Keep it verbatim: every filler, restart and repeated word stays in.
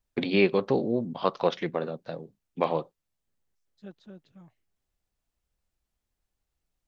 फिर ये को तो वो बहुत कॉस्टली पड़ जाता है वो, बहुत। अच्छा अच्छा अच्छा।